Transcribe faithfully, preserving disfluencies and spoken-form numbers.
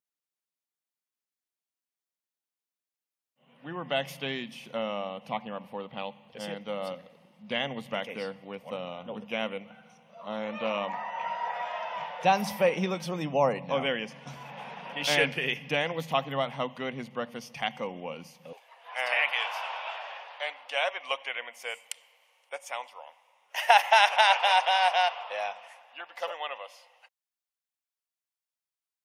We were backstage uh, talking right before the panel, and uh, Dan was back there with uh, with Gavin, and um, Dan's face, he looks really worried now. Oh, there he is. He should and be. Dan was talking about how good his breakfast taco was. Oh. And, Tacos. And Gavin looked at him and said, "That sounds wrong." Yeah. You're becoming one of us.